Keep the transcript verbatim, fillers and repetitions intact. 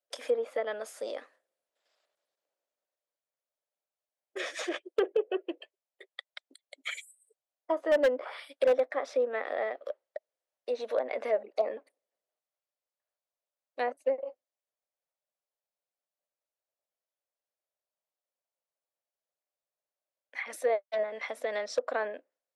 كيف رسالة نصية. حسنًا، إلى اللقاء شيماء، يجب أن أذهب الآن. مع السلامة. حسنًا حسنًا، شكرًا.